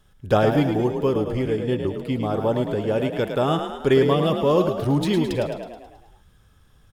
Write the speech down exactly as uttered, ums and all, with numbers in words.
Diving board પર ઊભી રહીને ડૂબકી મારવાની તૈયારી કરતાં પ્રેમાના પગ ધ્રુજી ઉઠ્યા.